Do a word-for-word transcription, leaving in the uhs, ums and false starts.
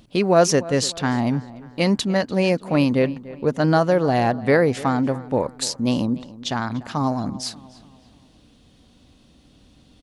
He was at this time intimately acquainted with another lad very fond of books named John Collins.